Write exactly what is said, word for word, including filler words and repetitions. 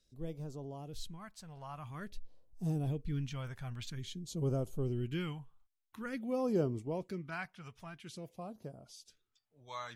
Greg has a lot of smarts and a lot of heart, and I hope you enjoy the conversation. So without further ado, Greg Williams, welcome back to the Plant Yourself podcast. Why,